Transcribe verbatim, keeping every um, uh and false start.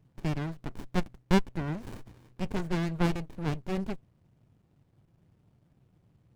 better, better, because they're invited to identify